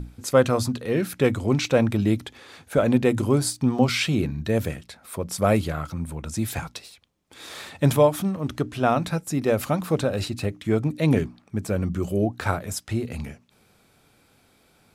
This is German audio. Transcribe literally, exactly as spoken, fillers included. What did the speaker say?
zweitausendelf der Grundstein gelegt für eine der größten Moscheen der Welt. Vor zwei Jahren wurde sie fertig. Entworfen und geplant hat sie der Frankfurter Architekt Jürgen Engel mit seinem Büro K S P Engel.